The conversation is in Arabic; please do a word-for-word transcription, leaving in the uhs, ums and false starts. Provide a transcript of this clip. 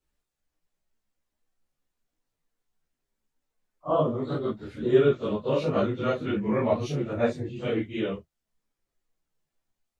اه لو انت كنت في الاير تلتاشر بعدين طلعت للبرو اربعتاشر، انت حاسس ان في فرق كبير قوي.